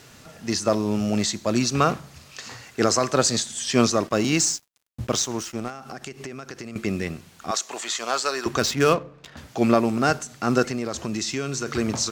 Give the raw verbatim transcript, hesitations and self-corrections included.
des del municipalisme i les altres institucions del país per solucionar aquest tema que tenim pendent. Els professionals de l'educació, com l'alumnat, han de tenir les condicions de climatització